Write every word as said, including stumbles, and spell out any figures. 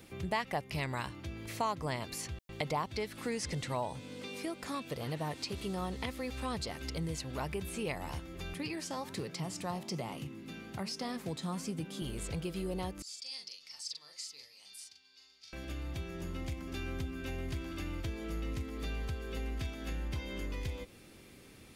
backup camera, fog lamps, adaptive cruise control. Feel confident about taking on every project in this rugged Sierra. Treat yourself to a test drive today. Our staff will toss you the keys and give you an outstanding customer experience.